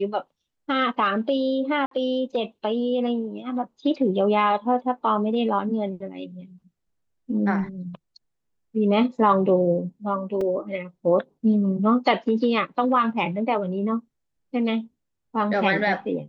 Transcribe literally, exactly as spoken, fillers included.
อยู่แบบห้าสามปีห้าปีเจ็ดปีอะไรอย่างเงี้ยแบบที่ถือยาวๆถ้าถ้าปอไม่ได้ร้อนเงินอะไรอย่างเงี้ยอืมค่ะดีไหมลองดูลองดูอนาคตอืมเนาะแต่จริงๆอ่ะต้องวางแผนตั้งแต่วันนี้เนาะใช่ไหมวางแผนเดี๋ยวมันแบบเกษียณ